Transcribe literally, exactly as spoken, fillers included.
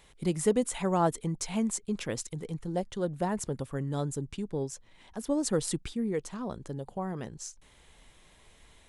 It exhibits Herod's intense interest in the intellectual advancement of her nuns and pupils, as well as her superior talent and acquirements.